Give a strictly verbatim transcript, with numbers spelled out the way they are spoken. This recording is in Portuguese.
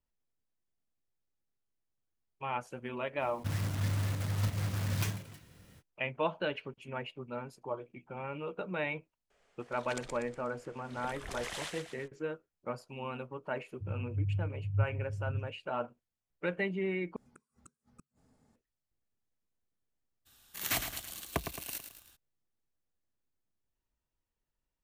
Massa, viu? Legal. É importante continuar estudando, se qualificando. Eu também. Estou trabalhando quarenta horas semanais, mas com certeza, próximo ano eu vou estar estudando justamente para ingressar no mestrado. Pretende.